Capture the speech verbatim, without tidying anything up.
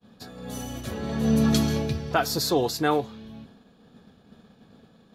That's the source. Now,